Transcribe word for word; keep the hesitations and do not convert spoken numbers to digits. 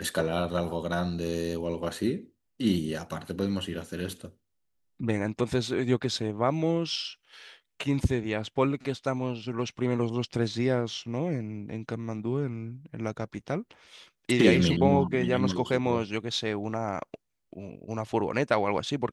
escalar algo grande o algo así. Y aparte podemos ir a hacer esto. Venga, entonces eh, yo qué sé, vamos quince días. Ponle que estamos los primeros dos, tres días, ¿no? En, en Katmandú, en, en la capital. Y de Sí, ahí supongo mínimo, que ya nos mínimo los dos. cogemos, yo qué sé, una, u- una furgoneta o algo así,